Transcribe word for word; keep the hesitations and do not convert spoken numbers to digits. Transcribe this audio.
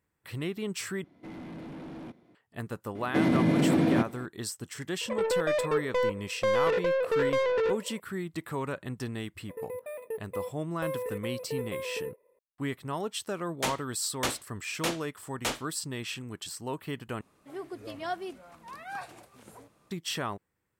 Canadian treaty, and that the land on which we gather is the traditional territory of the Anishinaabe, Cree, Oji-Cree, Dakota, and Dene people, and the homeland of the Métis Nation. We acknowledge that our water is sourced from Shoal Lake forty First Nation, which is located on Challenge.